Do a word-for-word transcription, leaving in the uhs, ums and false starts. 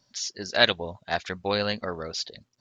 is edible after boiling or roasting.